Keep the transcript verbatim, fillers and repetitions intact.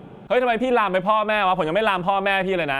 เฮ้ยทำไมพี่ลามไปพ่อแม่วะผมยังไม่ลามพ่อแม่พี่เลยนะ